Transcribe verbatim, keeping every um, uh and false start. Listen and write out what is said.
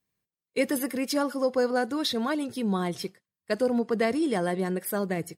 Это закричал, хлопая в ладоши, маленький мальчик, которому подарили оловянных солдатиков.